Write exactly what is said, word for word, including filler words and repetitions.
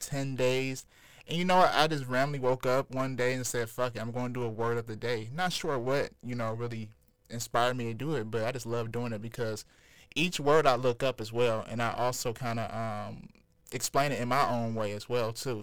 ten days. And you know what? I just randomly woke up one day and said, fuck it, I'm going to do a word of the day. Not sure what, you know, really inspired me to do it, but I just love doing it because each word I look up as well, and I also kind of um, explain it in my own way as well, too.